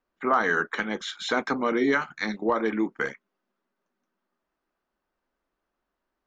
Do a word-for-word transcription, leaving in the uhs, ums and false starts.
Flyer connects Santa Maria and Guadalupe.